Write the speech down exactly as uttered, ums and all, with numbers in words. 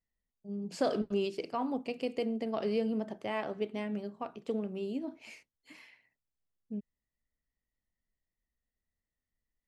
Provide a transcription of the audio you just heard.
Ừm, Sợi mì sẽ có một cái cái tên tên gọi riêng, nhưng mà thật ra ở Việt Nam mình cứ gọi chung là mí thôi.